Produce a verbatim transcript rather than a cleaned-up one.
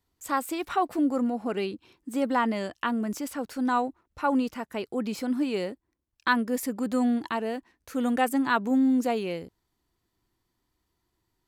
सासे फावखुंगुर महरै, जेब्लानो आं मोनसे सावथुनाव फावनि थाखाय अ'डिशन होयो, आं गोसो गुदुं आरो थुलुंगाजों आबुं जायो।